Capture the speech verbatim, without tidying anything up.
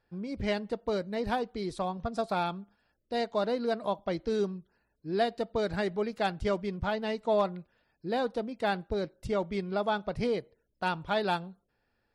มีแผนจะเปิดในท้ายปีสองพันยี่สิบสามแต่ก็ได้เลื่อนออกไปตืมและจะเปิดให้บริการเที่ยวบินภายในก่อนแล้วจะมีการเปิดเที่ยวบินระหว่างประเทศตามภายหลัง